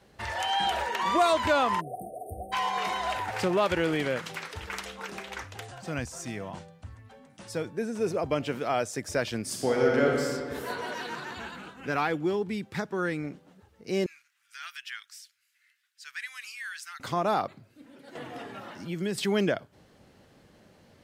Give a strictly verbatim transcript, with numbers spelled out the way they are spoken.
Welcome to Love It or Leave It. So nice to see you all. So this is a bunch of uh, Succession spoiler jokes that I will be peppering in the other jokes. So if anyone here is not caught up, you've missed your window.